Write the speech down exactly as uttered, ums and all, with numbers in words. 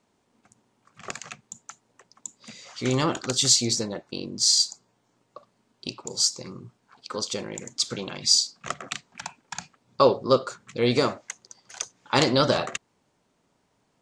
Here, you know what? Let's just use the netbeans equals thing. Equals generator. It's pretty nice. Oh, look. There you go. I didn't know that.